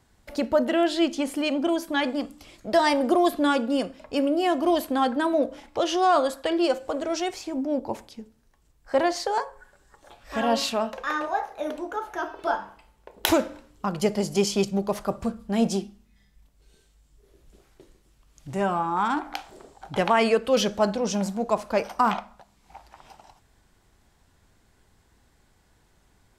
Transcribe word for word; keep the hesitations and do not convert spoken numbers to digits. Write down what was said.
Подружить, если им грустно одним. Да, им грустно одним, и мне грустно одному. Пожалуйста, Лев, подружи все буковки. Хорошо? Хорошо. А, а вот буковка П. П. А где-то здесь есть буковка П. Найди. Да. Давай ее тоже подружим с буковкой А.